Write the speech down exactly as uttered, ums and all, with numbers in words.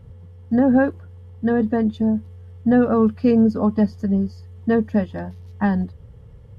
No hope, no adventure, no old kings or destinies, no treasure, and